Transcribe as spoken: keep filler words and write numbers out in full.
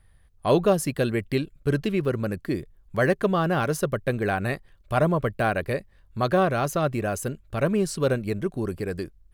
ஔகாசி கல்வெட்டில் பிருதிவிவர்மனுக்கு வழக்கமான அரச பட்டங்களான பரம பட்டாரக, மகாராசாதிராசன், பரமேசுவரன் என்று கூறுகிறது.